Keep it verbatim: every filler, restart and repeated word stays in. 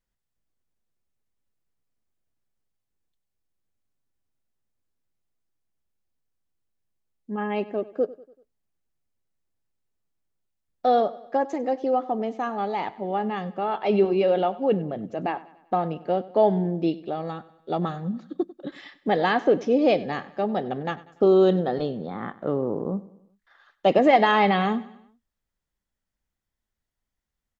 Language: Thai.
ไม่ก็คือ เออก็ฉันก็คิดว่าเขาไม่สร้างแล้วแหละเพราะว่านางก็อายุเยอะแล้วหุ่นเหมือนจะแบบตอนนี้ก็กลมดิกแล้วละแล้วมั้งเหมือนล่าสุดที่เห็นน่ะก็เหมือนน้ำหนักขึ้นอะไรอย่างเงี้ยเออแต่ก็เสียดายนะ